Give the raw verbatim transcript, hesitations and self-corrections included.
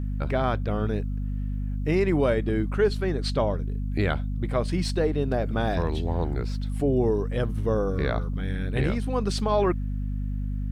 God darn it. Anyway, dude, Chris Phoenix started it. Yeah. Because he stayed in that match. For longest. Forever, yeah. man. And yeah. he's one of the smaller